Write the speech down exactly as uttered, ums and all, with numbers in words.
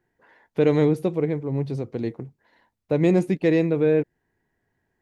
Pero me gustó, por ejemplo, mucho esa película. También estoy queriendo ver.